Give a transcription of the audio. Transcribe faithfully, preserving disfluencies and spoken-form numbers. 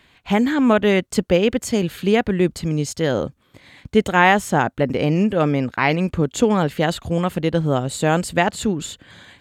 Han har måttet tilbagebetale flere beløb til ministeriet. Det drejer sig blandt andet om en regning på to hundrede og halvfjerds kroner for det, der hedder Sørens værtshus.